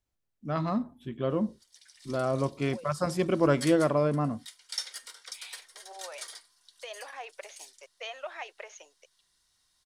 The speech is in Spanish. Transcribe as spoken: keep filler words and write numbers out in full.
Ajá, sí, claro. La, los que Bueno, pasan siempre por aquí agarrado de mano. bueno, tenlos ahí presentes, tenlos ahí presentes.